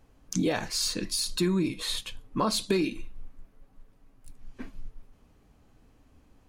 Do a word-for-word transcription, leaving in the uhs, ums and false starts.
Yes, it's due east. Must be.